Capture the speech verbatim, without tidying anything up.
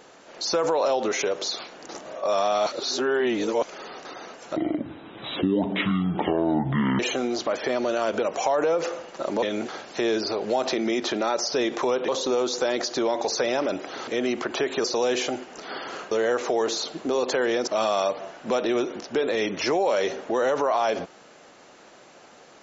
several elderships. Uh, three. fourteen congregations my family and I have been a part of, um, in his wanting me to not stay put. Most of those thanks to Uncle Sam and any particular installation, the Air Force, military, uh, but it was, it's been a joy wherever I've